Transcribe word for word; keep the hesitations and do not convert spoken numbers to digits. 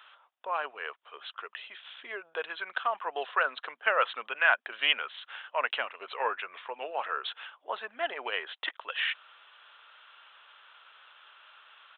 By way of postscript, he feared that his incomparable friend's comparison of the gnat to Venus, on account of its origin from the waters, was in many ways ticklish.